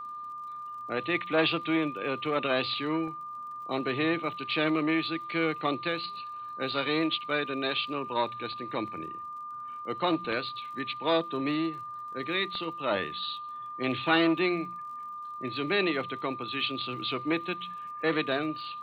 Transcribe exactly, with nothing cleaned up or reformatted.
I take pleasure to, in, uh, to address you on behalf of the Chamber Music uh, Contest as arranged by the National Broadcasting Company, a contest which brought to me a great surprise in finding in so many of the compositions submitted evidence